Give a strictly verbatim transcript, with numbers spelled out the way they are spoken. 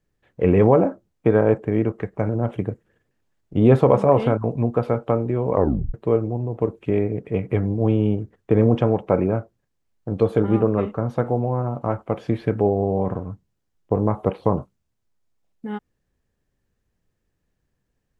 el ébola, que era este virus que está en África. Y eso ha pasado, o sea, Ok. nu- nunca se ha expandido a todo el mundo porque es, es muy, tiene mucha mortalidad. Entonces el Ah, virus no ok. alcanza como a, a esparcirse por, por más personas.